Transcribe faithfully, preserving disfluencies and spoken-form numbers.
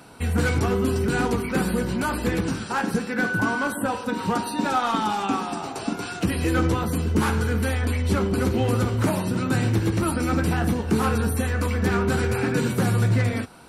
For the puzzles that I was left with nothing, I took it upon myself to crush it up. Getting a bus, hop in the van, jump in the water, cross to the land, build another castle out of the sand, broke it down, then I got into the seven again.